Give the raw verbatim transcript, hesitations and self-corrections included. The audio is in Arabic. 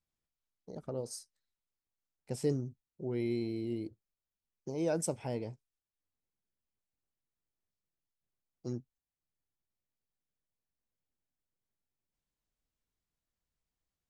هي خلاص كسن، وهي انسب حاجه. انت